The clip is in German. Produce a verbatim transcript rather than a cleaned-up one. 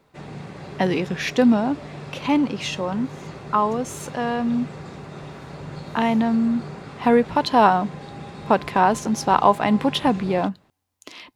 Also, ihre Stimme kenne ich schon aus, ähm, einem Harry-Potter-Podcast, und zwar „Auf ein Butterbier“.